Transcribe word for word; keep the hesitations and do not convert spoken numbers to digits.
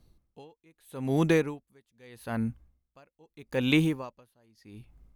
ਉਹ ਇੱਕ ਸਮੂਹ ਦੇ ਰੂਪ ਵਿੱਚ ਗਏ ਸਨ, ਪਰ ਉਹ ਇਕੱਲੀ ਹੀ ਵਾਪਸ ਆਈ ਸੀ।